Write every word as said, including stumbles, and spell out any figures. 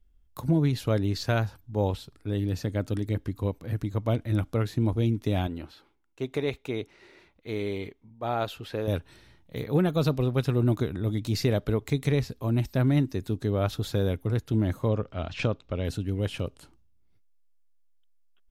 ¿Cómo visualizás vos la Iglesia Católica Episcopal en los próximos veinte años? ¿Qué crees que eh, va a suceder? Eh, una cosa, por supuesto, lo, que, lo que quisiera, pero ¿qué crees honestamente tú que va a suceder? ¿Cuál es tu mejor uh, shot para eso, your best shot?